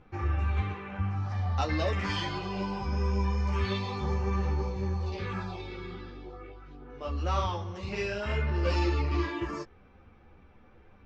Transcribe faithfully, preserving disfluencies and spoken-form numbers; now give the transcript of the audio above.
I love you, my long-haired lady.